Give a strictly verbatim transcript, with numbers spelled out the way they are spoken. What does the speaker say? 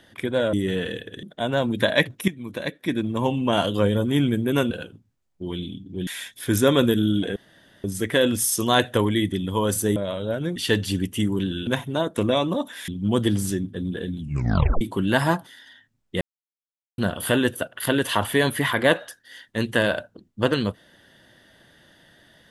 كده ي- انا متاكد متاكد ان هم غيرانين مننا. وال... وال... في زمن ال- الذكاء الصناعي التوليدي اللي هو زي غانم شات جي بي تي، وال... احنا طلعنا المودلز ال... ال... ال... دي كلها. يعني خلت خلت حرفيا في حاجات انت بدل ما